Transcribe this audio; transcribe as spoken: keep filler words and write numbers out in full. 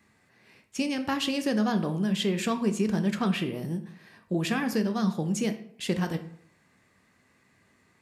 今年八十一岁的万隆呢，是双汇集团的创始人，五十二岁的万鸿建是他的